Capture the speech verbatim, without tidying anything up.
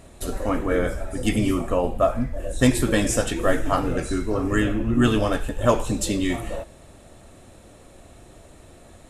to the point where we're giving you a gold button. Thanks for being such a great partner to Google, and we really want to help continue